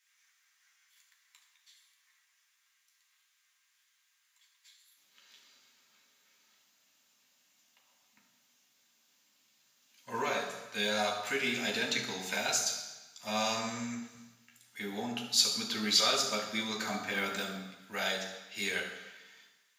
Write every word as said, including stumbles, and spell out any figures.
Alright, they are pretty identical fast. Um, we won't submit the results, but we will compare them right here.